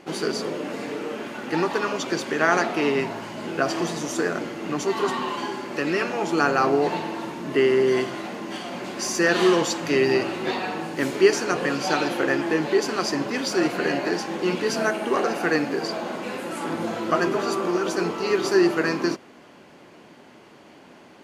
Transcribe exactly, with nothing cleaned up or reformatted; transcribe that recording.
Entonces, que no tenemos que esperar a que las cosas sucedan. Nosotros tenemos la labor de ser los que empiecen a pensar diferente, empiecen a sentirse diferentes y empiecen a actuar diferentes, para entonces poder sentirse diferentes.